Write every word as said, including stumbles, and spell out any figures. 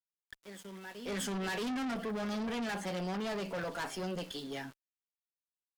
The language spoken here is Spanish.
El submarino, el submarino no tuvo nombre en la ceremonia de colocación de quilla.